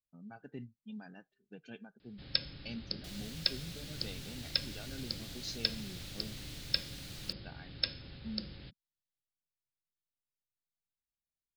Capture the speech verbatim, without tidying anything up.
ờ, marketing, nhưng mà là về trade marketing. Em thì lại muốn hướng tới nó về cái mảng gì đó nó liên quan tới sale nhiều hơn hiện tại. Ừ.